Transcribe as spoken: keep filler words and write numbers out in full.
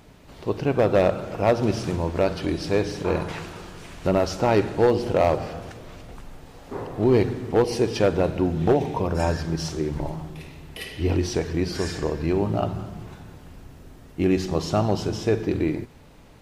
To treba da razmislimo, braćo i sestre, da nas taj pozdrav uvijek podsjeća da duboko razmislimo je li se Hristos rodio u nama ili smo samo se setili